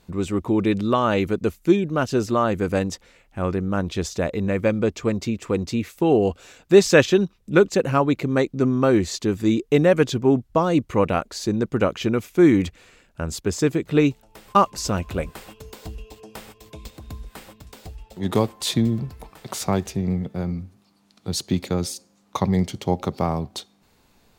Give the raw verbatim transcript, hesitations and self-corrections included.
It was recorded live at the Food Matters Live event held in Manchester in November twenty twenty-four. This session looked at how we can make the most of the inevitable byproducts in the production of food, and specifically upcycling. We got two exciting um, speakers coming to talk about